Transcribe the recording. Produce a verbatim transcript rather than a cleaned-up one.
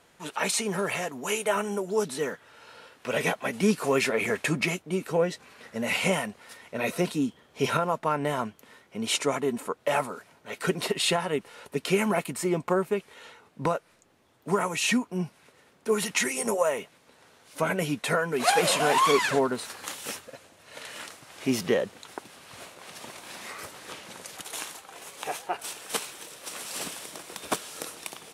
I seen her head way down in the woods there. But I got my decoys right here, two Jake decoys and a hen. And I think he, he hung up on them and he strutted in forever. I couldn't get a shot at the camera. I could see him perfect. But where I was shooting, there was a tree in the way. Finally he turned, he's facing right straight toward us. He's dead.